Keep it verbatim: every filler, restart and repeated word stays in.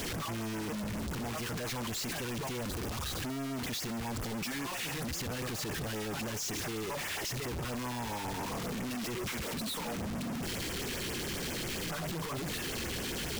de, comment dire, d'agents de sécurité un peu partout, que c'est moins tendu, mais c'est vrai que cette période-là, c'était, c'était vraiment une des plus